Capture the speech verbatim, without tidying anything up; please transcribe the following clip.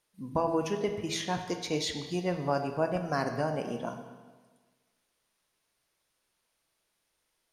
با وجود پیشرفت چشمگیر والیبال مردان ایران